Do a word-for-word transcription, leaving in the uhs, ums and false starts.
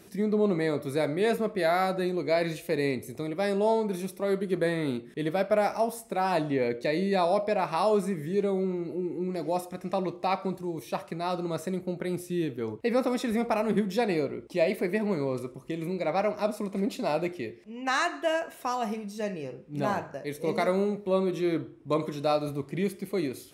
Destruindo monumentos, é a mesma piada em lugares diferentes. Então ele vai em Londres, destrói o Big Ben. Ele vai para a Austrália, que aí a Opera House vira um, um, um negócio pra tentar lutar contra o Sharknado numa cena incompreensível. Eventualmente eles iam parar no Rio de Janeiro, que aí foi vergonhoso, porque eles não gravaram absolutamente nada aqui. Nada fala Rio de Janeiro. Não. Nada. Eles colocaram Ele... um plano de banco de dados do Cristo e foi isso.